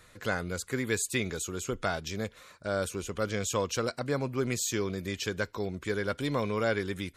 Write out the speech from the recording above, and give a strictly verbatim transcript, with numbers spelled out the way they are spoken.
Clan, scrive Sting sulle sue pagine, uh, sulle sue pagine social: abbiamo due missioni, dice, da compiere. La prima, onorare le vittime